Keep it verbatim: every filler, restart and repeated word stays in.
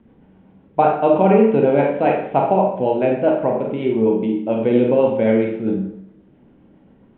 but according to the website support for landed property will be available very soon